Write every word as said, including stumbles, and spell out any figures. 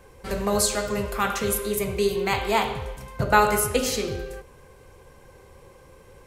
The most struggling countries isn't being met yet about this issue.